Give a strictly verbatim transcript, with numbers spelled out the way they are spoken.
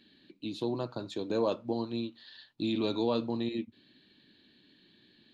hizo una canción de Bad Bunny y luego Bad Bunny